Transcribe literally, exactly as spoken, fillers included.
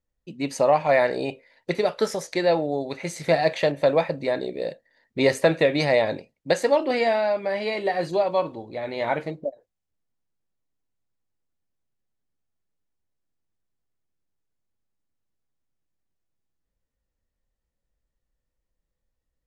دي بصراحة يعني ايه، بتبقى قصص كده و- وتحس فيها اكشن، فالواحد يعني ب- بيستمتع بيها يعني. بس برضه هي ما هي الا اذواق برضه، يعني عارف انت.